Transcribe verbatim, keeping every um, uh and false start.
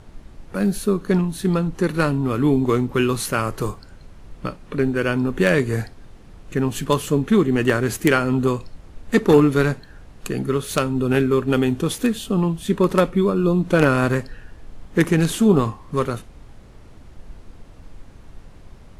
Penso che non si manterranno a lungo in quello stato, ma prenderanno pieghe, che non si possono più rimediare stirando, e polvere, che ingrossando nell'ornamento stesso non si potrà più allontanare, e che nessuno vorrà